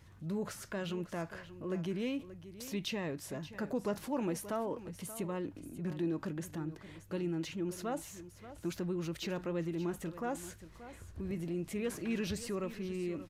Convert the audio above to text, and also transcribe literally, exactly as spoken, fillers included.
двух, скажем так, лагерей встречаются. Какой платформой стал фестиваль «Бердуйно Кыргызстан»? Галина, начнем с вас, потому что вы уже вчера проводили мастер-класс, увидели интерес и режиссеров, и